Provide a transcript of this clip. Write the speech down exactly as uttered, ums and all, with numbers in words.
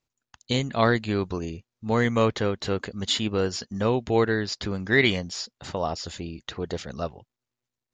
Inarguably, Morimoto took Michiba's "no borders to ingredients" philosophy to a different level.